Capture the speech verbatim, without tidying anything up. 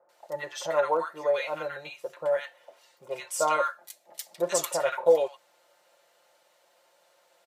and just kind of work your way underneath the print. You can start, this one's kind of cold.